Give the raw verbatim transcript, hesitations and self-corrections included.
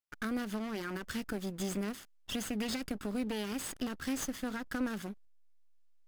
un avant et un après covid dix-neuf, je sais déjà que pour U B S, la presse se fera comme avant.